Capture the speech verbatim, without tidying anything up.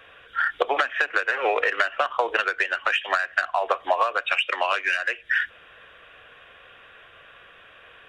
Bu məqsədlə də o Ermənistan xalqını və beynəlxalq ictimaiyyətini aldatmağa və çaşdırmağa yönəlik